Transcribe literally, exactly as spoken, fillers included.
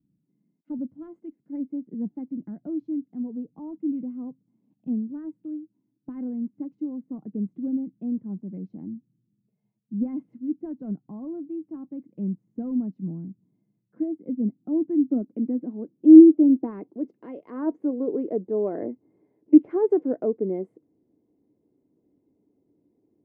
how the plastics crisis is affecting our oceans and what we all can do to help, and lastly, battling sexual assault against women in conservation. Yes, we touch on all of these topics and so much more. Chris is an open book and doesn't hold anything back, which I absolutely adore. Because of her openness,